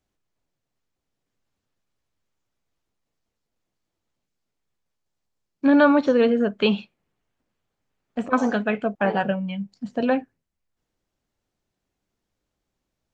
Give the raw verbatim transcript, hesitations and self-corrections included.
No, no, muchas gracias a ti. Estamos en contacto para la reunión. Hasta luego.